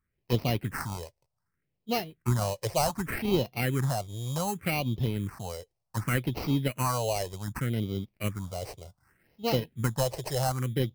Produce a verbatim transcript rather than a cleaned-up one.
if I could see it. Right. You know, if I could see it, I would have no problem paying for it. If I could see the R O I, the return of, of investment. Right. But, but that's if you're having a big